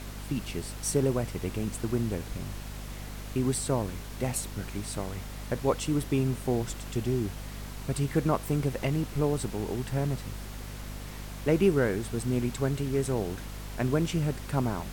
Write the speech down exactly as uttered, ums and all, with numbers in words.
features silhouetted against the window pane. He was sorry, desperately sorry, at what she was being forced to do, but he could not think of any plausible alternative. Lady Rose was nearly twenty years old, and when she had come out,